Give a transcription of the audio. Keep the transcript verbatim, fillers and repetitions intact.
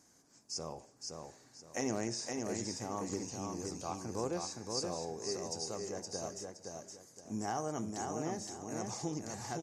So, so, so. Anyways, anyways, as you can tell, I'm getting heated as I'm talking about it. So, it's a subject that now that I'm doing it, and I've only been